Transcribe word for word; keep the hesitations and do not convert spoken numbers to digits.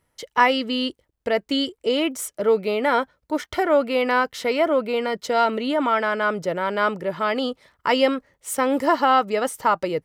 HIV. प्रति adds रोगेण, कुष्ठरोगेण, क्षयरोगेण च म्रियमाणानां जनानां गृहाणि अयं सङ्घः व्यवस्थापयत्।